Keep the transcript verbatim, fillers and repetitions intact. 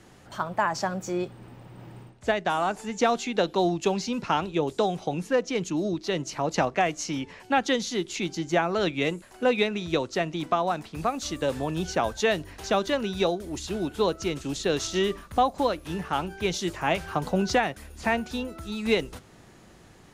庞大商机。 在达拉斯郊区的购物中心旁，有栋红色建筑物正悄悄盖起，那正是趣之家乐园。乐园里有占地八万平方尺的模拟小镇，小镇里有五十五座建筑设施，包括银行、电视台、航空站、餐厅、医院。